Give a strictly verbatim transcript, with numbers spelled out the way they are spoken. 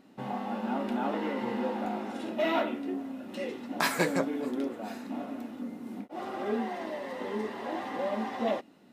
Now, now we're going to go real fast. Hey! Hey! We're going to go real fast. Three, two, one, go!